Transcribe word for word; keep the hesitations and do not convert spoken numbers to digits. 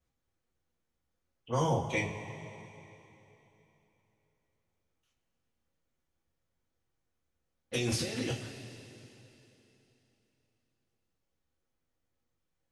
No, ok. ¿En serio?